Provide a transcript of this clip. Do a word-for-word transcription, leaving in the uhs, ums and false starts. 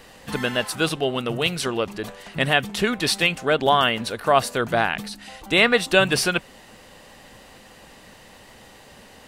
that's visible when the wings are lifted, and have two distinct red lines across their backs. Damage done to centipedes